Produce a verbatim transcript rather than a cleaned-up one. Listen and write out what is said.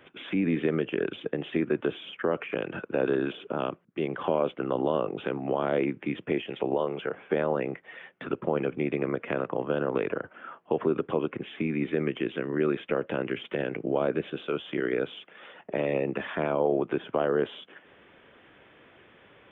see these images and see the destruction that is uh, being caused in the lungs and why these patients' lungs are failing to the point of needing a mechanical ventilator. Hopefully the public can see these images and really start to understand why this is so serious and how this virus